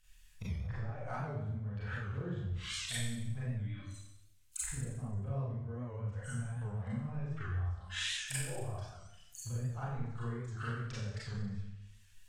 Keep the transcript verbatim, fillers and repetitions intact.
I, I was more into her version. And then we see that song develop and grow, and like, oh, it's pretty awesome. It's all awesome. But I think it's great, it's a great uh, experience.